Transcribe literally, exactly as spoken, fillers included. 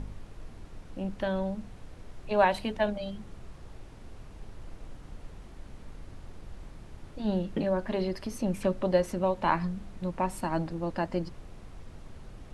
Então, eu acho que também, sim, eu acredito que sim. Se eu pudesse voltar no passado, voltar a ter